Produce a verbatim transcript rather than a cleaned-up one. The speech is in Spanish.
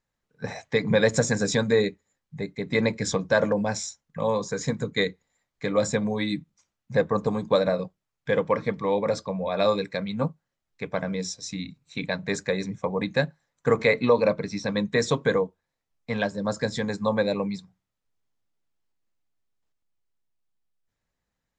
te- me da esta sensación de, de que tiene que soltarlo más, ¿no? O sea, siento que, que lo hace muy, de pronto muy cuadrado. Pero, por ejemplo, obras como Al lado del camino, que para mí es así gigantesca y es mi favorita, creo que logra precisamente eso, pero en las demás canciones no me da lo mismo.